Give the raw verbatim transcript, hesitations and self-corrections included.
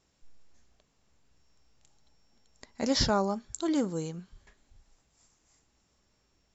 решала нулевые